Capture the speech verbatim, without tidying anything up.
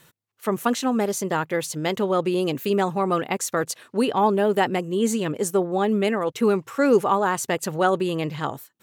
From functional medicine doctors to mental well-being and female hormone experts, we all know that magnesium is the one mineral to improve all aspects of well-being and health.